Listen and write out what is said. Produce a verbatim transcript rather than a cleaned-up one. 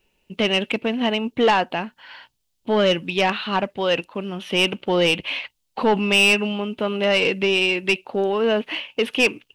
tener que pensar en plata, poder viajar, poder conocer, poder comer un montón de, de, de cosas. Es que